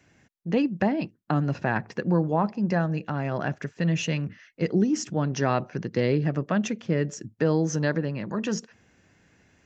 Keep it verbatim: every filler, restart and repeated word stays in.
They bank on the fact that we're walking down the aisle after finishing at least one job for the day, have a bunch of kids, bills, and everything, and we're just